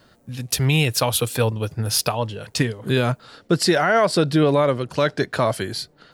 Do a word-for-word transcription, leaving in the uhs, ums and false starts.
to me, it's also filled with nostalgia too. Yeah. But see, I also do a lot of eclectic coffees.